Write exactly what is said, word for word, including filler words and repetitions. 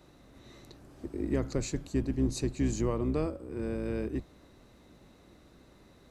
Yaklaşık yedi bin sekiz yüz civarında e,